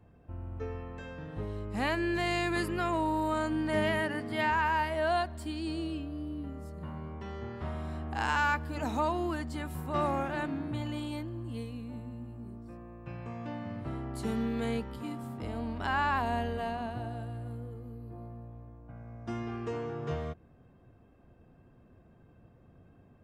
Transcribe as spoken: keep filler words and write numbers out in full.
and there is no one there to dry your tears. I could hold you for a million years to make you feel my love.